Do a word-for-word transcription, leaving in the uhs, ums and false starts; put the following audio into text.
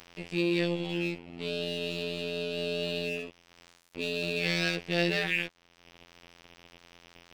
يوم الدين إياك نعبد